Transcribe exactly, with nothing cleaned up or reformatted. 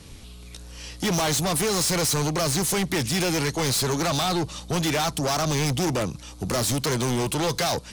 E mais uma vez a seleção do Brasil foi impedida de reconhecer o gramado onde irá atuar amanhã em Durban. O Brasil treinou em outro local